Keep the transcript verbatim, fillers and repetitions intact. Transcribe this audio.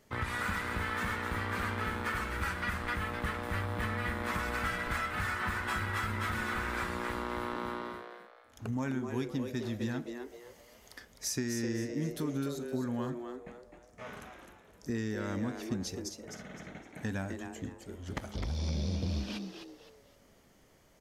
Moi, le bruit qui me fait du bien, c'est une tondeuse au loin et euh, moi qui fais une sieste. Et là, tout de suite, je pars.